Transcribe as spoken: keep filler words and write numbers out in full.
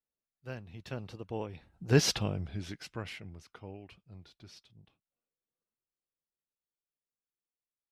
Then he turned to the boy. This time his expression was cold and distant.